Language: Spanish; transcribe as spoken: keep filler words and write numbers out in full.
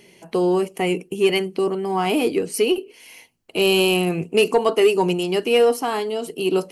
todo está, gira en torno a ellos, ¿sí? Eh, mi- como te digo, mi niño tiene dos años y los